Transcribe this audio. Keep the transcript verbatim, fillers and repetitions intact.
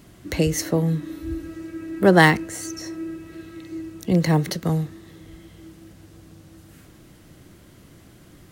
peaceful, relaxed, and comfortable.